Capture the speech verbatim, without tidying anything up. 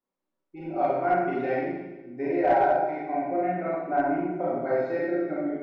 In urban design, they are a component of planning for bicycle commuting.